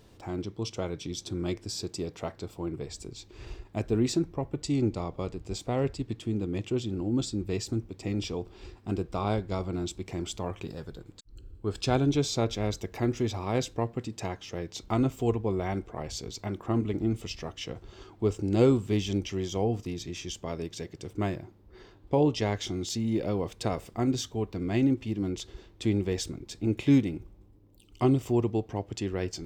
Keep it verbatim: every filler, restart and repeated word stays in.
tangible strategies to make the city attractive for investors. At the recent Property Indaba, the disparity between the metro's enormous investment potential and the dire governance became starkly evident. With challenges such as the country's highest property tax rates, unaffordable land prices, and crumbling infrastructure, with no vision to resolve these issues by the executive mayor. Paul Jackson, C E O of T U F, underscored the main impediments to investment, including unaffordable property rates and